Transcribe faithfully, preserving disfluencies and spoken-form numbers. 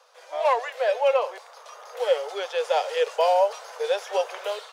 Come on, rematch. What up? Well, we'll just out here the ball, because that's what we know.